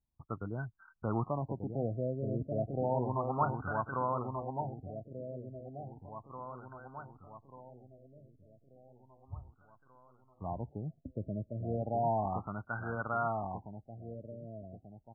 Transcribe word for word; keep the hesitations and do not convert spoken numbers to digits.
Totalian. ¿Te gustan este tipo de juegos? ¿Te has probado alguno como este? ¿O has probado alguno como este? ¿O has probado alguno como este? ¿O has probado alguno como este? ¿O has probado alguno como este? ¿O has probado alguno como este? Claro, sí. Que son estas guerras... Que son estas guerras... Que son estas guerras... Que son estas